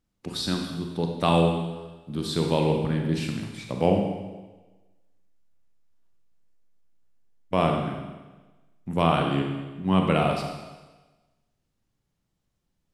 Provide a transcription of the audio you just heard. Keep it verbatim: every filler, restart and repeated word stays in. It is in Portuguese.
por cento do total do seu valor para investimentos, tá bom? Vale. Vale. Um abraço.